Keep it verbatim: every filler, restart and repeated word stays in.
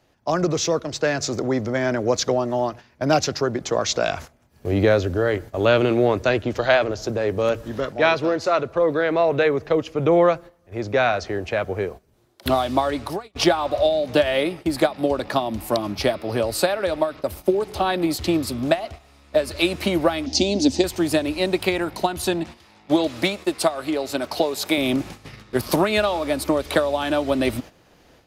under the circumstances that we've been and what's going on, and that's a tribute to our staff. Well, you guys are great. eleven and one. Thank you for having us today, bud. You bet, Marty. Guys, we're inside the program all day with Coach Fedora and his guys here in Chapel Hill. All right, Marty, great job all day. He's got more to come from Chapel Hill. Saturday will mark the fourth time these teams have met as A P-ranked teams. If history's any indicator, Clemson will beat the Tar Heels in a close game. They're three and oh against North Carolina when they've